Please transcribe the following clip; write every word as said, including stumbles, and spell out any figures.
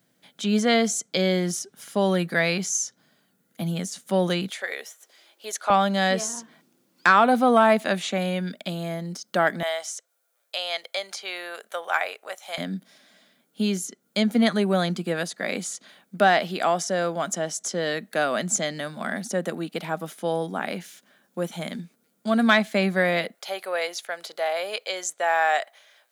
Jesus is fully grace and he is fully truth. He's calling us yeah. out of a life of shame and darkness and into the light with him. He's infinitely willing to give us grace, but he also wants us to go and sin no more so that we could have a full life with him. One of my favorite takeaways from today is that